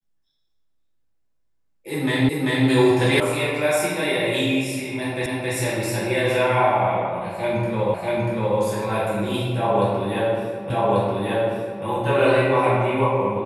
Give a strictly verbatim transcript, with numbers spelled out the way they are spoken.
Eh, Me, me, me gustaría filosofía clásica y ahí sí me espe- especializaría ya, por ejemplo, ejemplo, ser latinista o estudiar, o estudiar. Me gustan las lenguas antiguas por